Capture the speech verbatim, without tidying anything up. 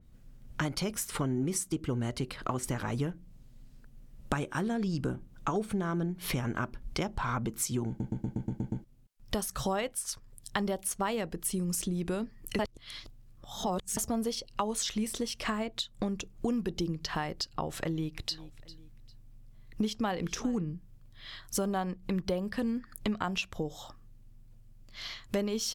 Ein Text von Miss Diplomatic aus der Reihe Bei aller Liebe, Aufnahmen fernab der Paarbeziehung. Das Kreuz an der Zweierbeziehungsliebe ist, dass man sich Ausschließlichkeit und Unbedingtheit auferlegt. Nicht mal im Tun, sondern im Denken, im Anspruch. Wenn ich